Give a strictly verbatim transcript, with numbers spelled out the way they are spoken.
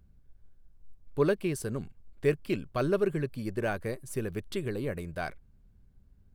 புலகேசனும் தெற்கில் பல்லவர்களுக்கு எதிராக சில வெற்றிகளை அடைந்தார்.